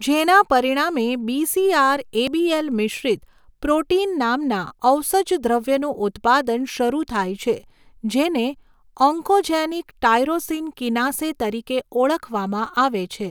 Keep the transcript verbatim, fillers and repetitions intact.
જેના પરિણામે BCR ABL મિશ્રિત પ્રોટીન નામના ઔસજદ્રવ્યનું ઉત્પાદન શરૂ થાય છે જેને ઓન્કોજેનિક ટાયરોસિન કિનાસે તરીકે ઓળખવામાં આવે છે.